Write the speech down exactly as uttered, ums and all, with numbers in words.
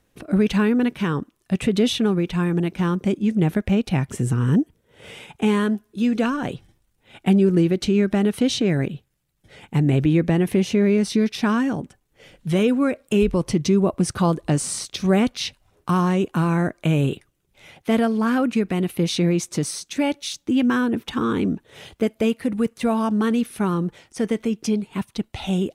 a retirement account, a traditional retirement account that you've never paid taxes on, and you die, and you leave it to your beneficiary. And maybe your beneficiary is your child. They were able to do what was called a stretch I R A that allowed your beneficiaries to stretch the amount of time that they could withdraw money from so that they didn't have to pay